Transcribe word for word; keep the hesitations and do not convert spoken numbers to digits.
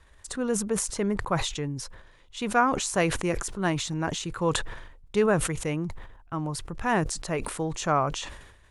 To Elizabeth's timid questions, she vouchsafed the explanation that she could do everything and was prepared to take full charge.